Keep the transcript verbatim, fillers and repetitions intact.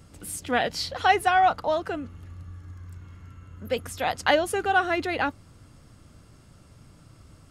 Stretch. Hi, Zarok. Welcome. Big stretch. I also got a hydrate up.